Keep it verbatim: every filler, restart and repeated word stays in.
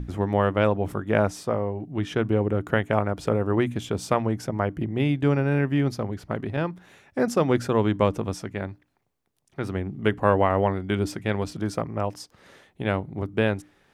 because we're more available for guests. So we should be able to crank out an episode every week. It's just some weeks it might be me doing an interview and some weeks it might be him. And some weeks it'll be both of us again. Because, I mean, a big part of why I wanted to do this again was to do something else, you know, with Ben.